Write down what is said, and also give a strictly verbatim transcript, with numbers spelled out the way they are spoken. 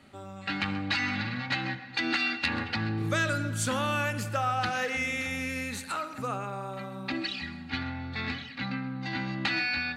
Valentine's Day is over.